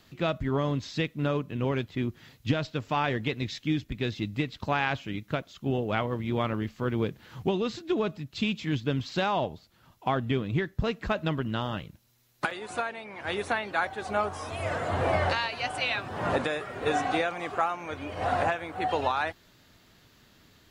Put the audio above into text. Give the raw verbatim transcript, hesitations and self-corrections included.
make up your own sick note in order to justify or get an excuse because you ditched class or you cut school, however you want to refer to it. Well, listen to what the teachers themselves are doing. Here, play cut number nine. Are you signing? Are you signing doctor's notes? Uh, yes, I am. Uh, do, is, do you have any problem with having people lie?